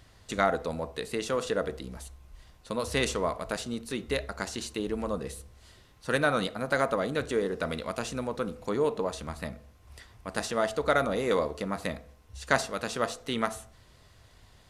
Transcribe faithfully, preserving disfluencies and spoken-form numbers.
があると思って聖書を調べています。その聖書は私について証ししているものです。それなのにあなた方は命を得るために私のもとに来ようとはしません。私は人からの栄誉は受けません。しかし私は知っています。